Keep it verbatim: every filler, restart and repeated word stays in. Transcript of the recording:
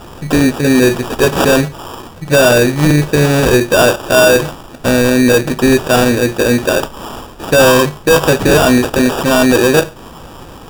this in the description. The user is outside, and the design is inside. So just like that, I'm just going to command it.